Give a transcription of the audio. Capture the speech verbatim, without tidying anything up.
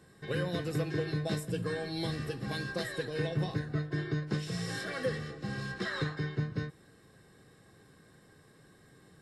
We want is some bombastic, romantic, fantastic lover. Shaggy.